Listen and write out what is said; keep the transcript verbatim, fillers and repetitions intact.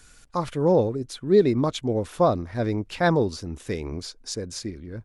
"After all, it's really much more fun having camels and things," said Celia.